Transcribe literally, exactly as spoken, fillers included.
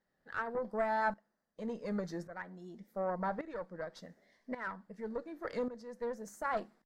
I will grab any images that I need for my video production. Now, if you're looking for images, there's a site